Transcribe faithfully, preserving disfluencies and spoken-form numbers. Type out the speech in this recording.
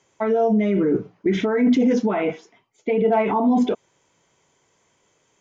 Jawaharlal Nehru, referring to his wife, stated, "I almost